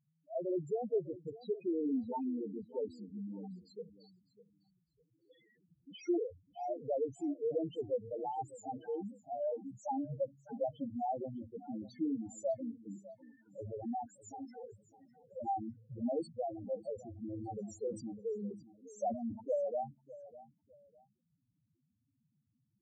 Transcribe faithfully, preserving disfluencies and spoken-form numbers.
Now, the examples are particularly vulnerable places in the United States. Sure, uh, that is the events of the last century. Uh, we find that productions now run between two and seven percent over the next century. Um, the most vulnerable places in the United States include southern Florida,